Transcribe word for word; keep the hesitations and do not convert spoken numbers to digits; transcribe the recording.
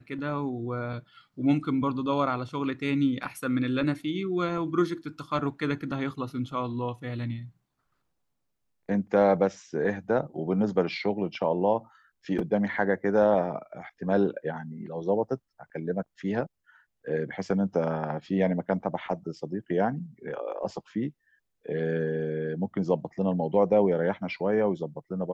كده و وممكن برضه أدوّر على شغل تاني أحسن من اللي أنا فيه و وproject التخرُّج كده، كده هيخلص إن شاء الله فعلًا يعني. أنت بس اهدى، وبالنسبة للشغل إن شاء الله في قدّامي حاجة كده احتمال يعني لو ضبطت هاكلّمك فيها، آآ بحيث إن أنت في يعني مكان تبع حد صديقي يعني آآ أثق فيه، آآ ممكن يضبّط لنا الموضوع ده ويريّحنا شوية ويضبّط لنا